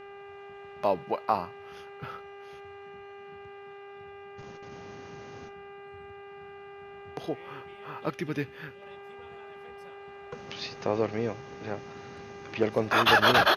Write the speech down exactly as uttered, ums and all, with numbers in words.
Oh, what? Ah. Ojo, actívate. Si estaba dormido, o sea, me pilló el control dormido.